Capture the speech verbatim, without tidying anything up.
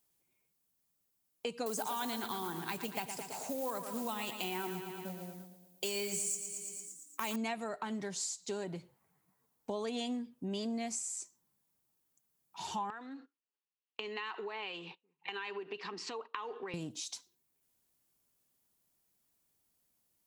It goes on and on. I think that's the core of who I am, is I never understood bullying, meanness, harm in that way. And I would become so outraged.